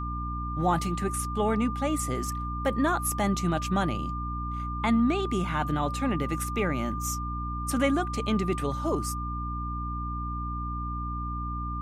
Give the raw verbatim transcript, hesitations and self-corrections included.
wanting to explore new places but not spend too much money, and maybe have an alternative experience. So they look to individual hosts